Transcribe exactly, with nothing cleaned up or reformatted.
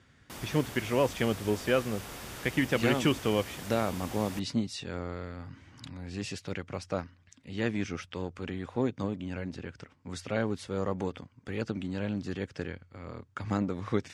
Почему ты переживал, с чем это было связано? Какие у тебя я, были чувства вообще? Да, могу объяснить. Здесь история проста. Я вижу, что приходит новый генеральный директор, выстраивает свою работу. При этом генеральном директоре команда выходит